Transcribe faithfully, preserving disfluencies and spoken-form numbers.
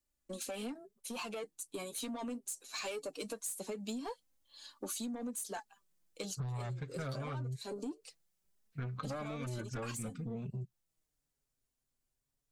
يعني فاهم، في حاجات يعني في مومنت في حياتك انت بتستفاد بيها، وفي مومنتس لا. على فكرة القراءة بتخليك القراءة عموما بتزودنا طبعا.